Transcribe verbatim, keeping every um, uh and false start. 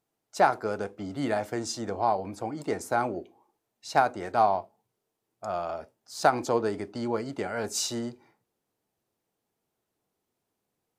价格的比例来分析的话，我们从 一点三五 下跌到呃上周的一个低位 一点二七，